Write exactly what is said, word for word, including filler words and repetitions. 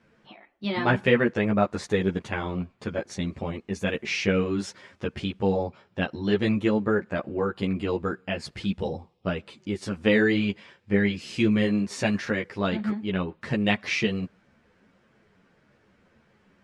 here. You know? My favorite thing about the state of the town, to that same point, is that it shows the people that live in Gilbert, that work in Gilbert as people. Like, it's a very, very human-centric, like, mm-hmm. you know, connection